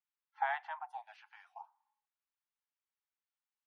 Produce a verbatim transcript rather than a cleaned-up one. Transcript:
还真不见得是废话。